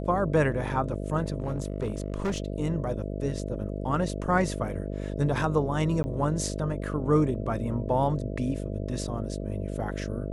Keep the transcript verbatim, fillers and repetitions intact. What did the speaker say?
Far better to have the front of one's face pushed in by the fist of an honest prizefighter than to have the lining of one's stomach corroded by the embalmed beef of a dishonest manufacturer.